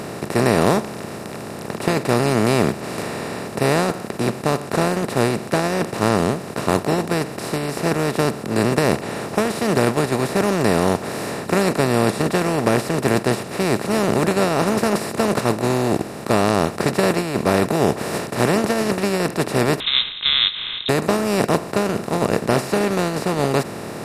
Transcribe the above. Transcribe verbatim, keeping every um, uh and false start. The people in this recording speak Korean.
드네요. 최경희님, 대학 입학한 저희 딸 방 가구 배치 새로 해줬는데 훨씬 넓어지고 새롭네요. 그러니까요, 진짜로 말씀드렸다시피 그냥 우리가 항상 쓰던 가구가 그 자리 말고 다른 자리에 또 재배치, 내 방이 약간 어, 낯설면서 뭔가